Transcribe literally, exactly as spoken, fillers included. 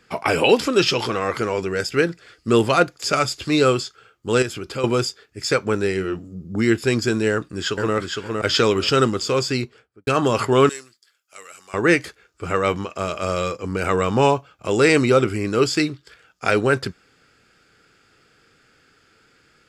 I hold from the Shulchan Aruch and all the rest of it. Milvad tzas tmios malayas v'tovas, except when there are weird things in there. In the Shulchan Aruch, the Shulchan Aruch, Ashel Rishonim Matzosi, v'gam l'achronim hamarik v'harav meharama aleim yadav hinosi. I went to